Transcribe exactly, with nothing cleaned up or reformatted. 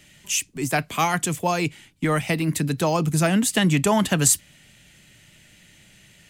Is that part of why you're heading to the Dáil? Because I understand you don't have a